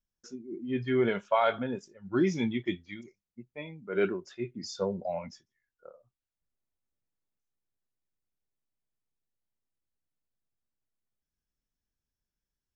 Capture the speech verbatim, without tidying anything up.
you do it in five minutes. In Reason, you could do anything, but it'll take you so long to do stuff.